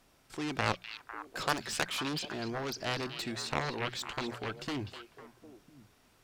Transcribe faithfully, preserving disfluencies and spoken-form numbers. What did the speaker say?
about conic sections and what was added to SOLIDWORKS twenty fourteen.